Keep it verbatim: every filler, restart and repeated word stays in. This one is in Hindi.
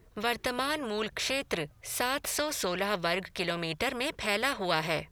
वर्तमान मूल क्षेत्र सात सौ सोलह वर्ग किलोमीटर में फैला हुआ है।